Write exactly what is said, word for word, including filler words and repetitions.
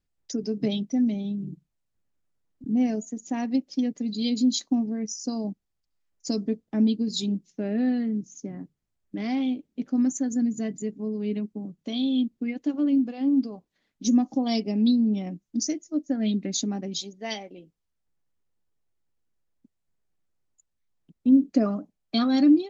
Tudo bem também. Meu, você sabe que outro dia a gente conversou sobre amigos de infância, né? E como essas amizades evoluíram com o tempo. E eu tava lembrando de uma colega minha, não sei se você lembra, chamada Gisele. Então, ela era minha